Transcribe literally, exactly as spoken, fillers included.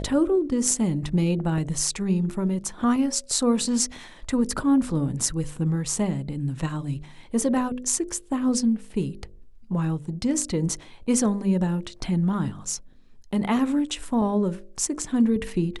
total descent made by the stream from its highest sources to its confluence with the Merced in the valley is about six thousand feet, while the distance is only about ten miles. An average fall of six hundred feet